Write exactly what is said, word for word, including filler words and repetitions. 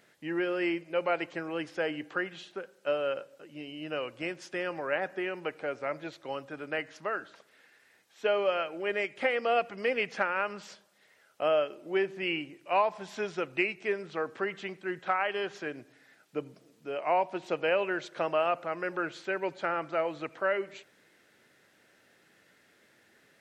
You really, nobody can really say you preached, uh, you, you know, against them or at them, because I'm just going to the next verse. So uh, when it came up many times uh, with the offices of deacons or preaching through Titus, and the the office of elders come up, I remember several times I was approached.